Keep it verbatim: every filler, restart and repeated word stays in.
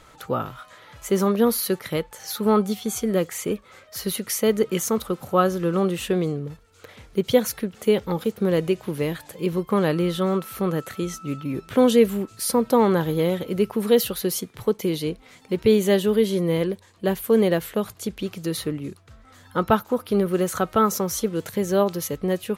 Ces ambiances secrètes, souvent difficiles d'accès, se succèdent et s'entrecroisent le long du cheminement. Les pierres sculptées en rythment la découverte, évoquant la légende fondatrice du lieu. Plongez-vous cent ans en arrière et découvrez sur ce site protégé les paysages originels, la faune et la flore typiques de ce lieu. Un parcours qui ne vous laissera pas insensible au trésor de cette nature